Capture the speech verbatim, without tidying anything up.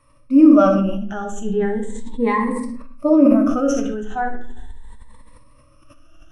Do you love me, Elsie dearest? He asked, folding her closer to his heart.